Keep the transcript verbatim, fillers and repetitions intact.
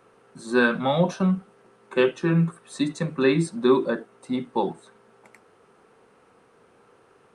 The motion capturing system plays do a T-pose.